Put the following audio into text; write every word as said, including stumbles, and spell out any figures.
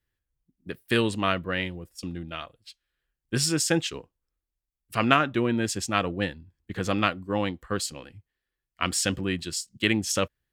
that fills my brain with some new knowledge. This is essential. If I'm not doing this, it's not a win because I'm not growing personally. I'm simply just getting stuff